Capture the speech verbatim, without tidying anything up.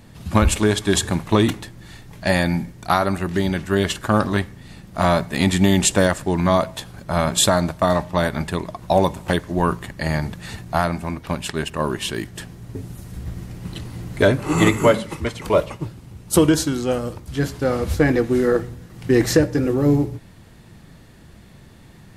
Punch list is complete and items are being addressed currently. Uh, the engineering staff will not uh, sign the final plat until all of the paperwork and items on the punch list are received. Okay. Any questions for Mister Fletcher? So this is uh, just uh, saying that we are be accepting the road